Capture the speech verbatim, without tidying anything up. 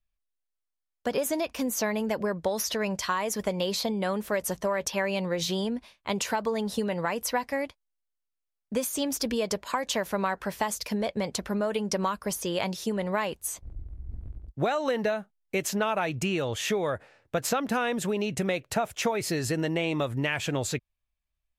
But isn't it concerning that we're bolstering ties with a nation known for its authoritarian regime and troubling human rights record? This seems to be a departure from our professed commitment to promoting democracy and human rights. Well, Linda, it's not ideal, sure, but sometimes we need to make tough choices in the name of national security.